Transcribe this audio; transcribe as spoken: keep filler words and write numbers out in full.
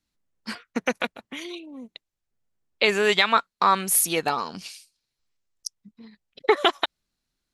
Eso se llama ansiedad.